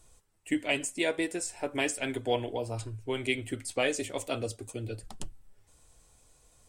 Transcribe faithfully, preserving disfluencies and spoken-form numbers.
Typ eins Diabetes hat meist angeborene Ursachen, wohingegen Typ zwei sich oft anders begründet.